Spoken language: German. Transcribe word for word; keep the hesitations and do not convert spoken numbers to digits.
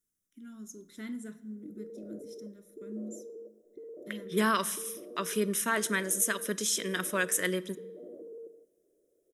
Genau, so kleine Sachen, über die man sich dann da freuen muss. Ähm, Ja, auf auf jeden Fall. Ich meine, das ist ja auch für dich 'n Erfolgserlebnis